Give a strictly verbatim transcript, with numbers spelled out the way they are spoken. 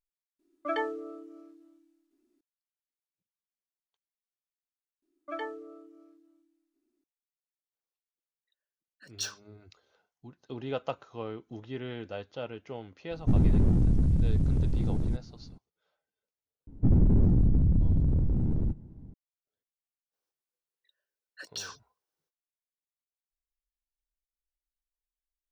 그쵸. 음, 우리, 우리가 딱 그걸 우기를 날짜를 좀 피해서 가긴 했거든. 근데 근데 비가 오긴 했었어. 어, 그쵸. 어.